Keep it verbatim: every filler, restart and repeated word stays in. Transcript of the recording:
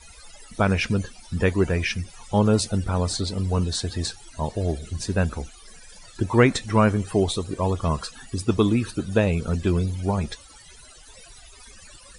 Banishment and degradation, honours and palaces and wonder cities are all incidental. The great driving force of the oligarchs is the belief that they are doing right.